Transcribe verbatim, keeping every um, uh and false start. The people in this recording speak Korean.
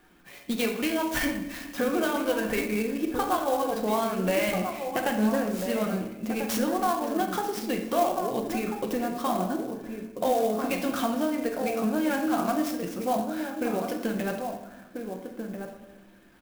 이게 우리 같은 젊은 사람들은 되게 힙하다고 하고 좋아하는데 약간 윤석열 씨는 되게 부정하다고 생각하실 수도 있더라고. 어떻게 어떻게 생각하면은 어 그게 좀 감성인데 그게 감성이라는 생각 안 하실 수도 있어서. 그리고 어쨌든 내가 또 그리고 어쨌든 내가